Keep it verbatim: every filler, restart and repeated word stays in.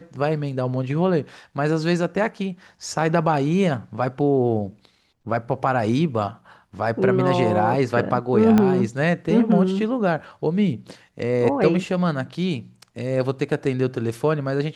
vai emendar um monte de rolê. Mas às vezes até aqui, sai da Bahia, vai pro, vai pra Paraíba, vai pra Minas Gerais, vai pra Nossa. Goiás, Uhum. né? Tem um monte de Uhum. lugar. Ô, Mi, estão me Oi. chamando aqui, é, eu vou ter que atender o telefone, mas a gente